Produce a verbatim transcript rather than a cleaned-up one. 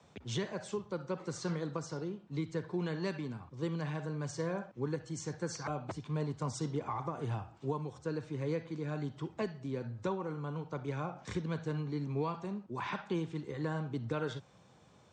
جاءت سلطة ضبط السمع البصري لتكون لبنة ضمن هذا المسار، والتي ستسعى باستكمال تنصيب أعضائها ومختلف هياكلها لتؤدي الدور المنوط بها خدمة للمواطن وحقه في الإعلام بالدرجة